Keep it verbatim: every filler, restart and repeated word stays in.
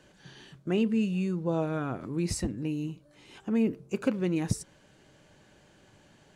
Maybe you were recently, I mean, it could have been yes.